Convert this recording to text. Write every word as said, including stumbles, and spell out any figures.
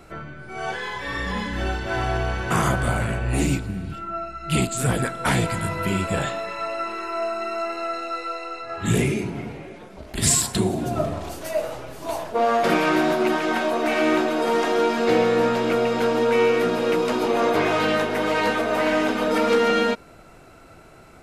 Aber Leben geht seine eigenen Wege. Leben bist du.